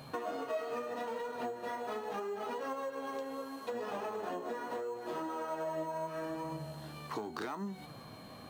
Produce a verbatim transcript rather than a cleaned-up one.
Programm